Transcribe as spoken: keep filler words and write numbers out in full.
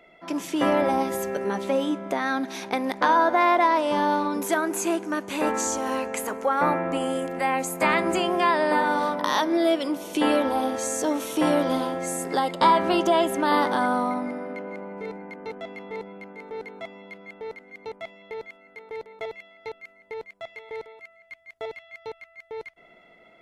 Fearless with my faith down and all that I own. Don't take my picture cause I won't be there standing alone. I'm living fearless, so fearless, like every day's my own.